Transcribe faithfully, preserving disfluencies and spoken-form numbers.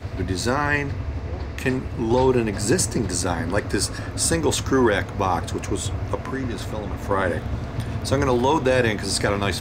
The design can load an existing design, like this single screw rack box, which was a previous filament Friday. So I'm going to load that in because it's got a nice